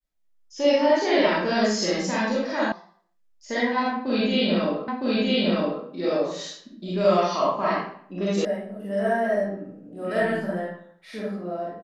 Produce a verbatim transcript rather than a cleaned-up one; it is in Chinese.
所以它这两个选项就看，其实它不一定有，它不一定有有一个好坏，一个绝，对，我觉得嗯有的人可嗯能适合